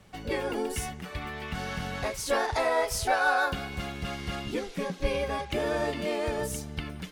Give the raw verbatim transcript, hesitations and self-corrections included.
News Extra, extra. You could be the good news.